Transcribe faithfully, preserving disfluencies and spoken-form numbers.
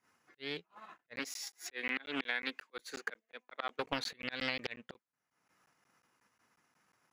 यानी सिग्नल मिलाने की कोशिश करते हैं, पर आप लोगों को सिग्नल नहीं, घंटों